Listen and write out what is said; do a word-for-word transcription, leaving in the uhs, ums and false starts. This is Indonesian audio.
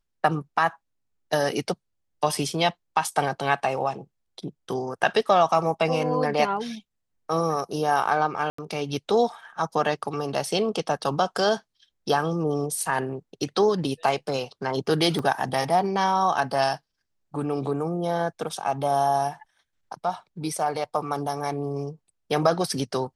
tempat uh, itu posisinya pas tengah-tengah Taiwan gitu. Tapi kalau kamu pengen Oh, ngeliat jauh. eh iya alam-alam kayak gitu, aku rekomendasiin kita coba ke Yangmingshan itu di Taipei. Nah, itu dia juga ada danau, ada gunung-gunungnya, terus ada apa bisa lihat pemandangan yang bagus gitu.